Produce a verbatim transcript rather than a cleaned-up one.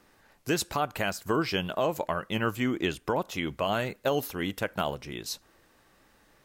This podcast version of our interview is brought to you by L three Technologies.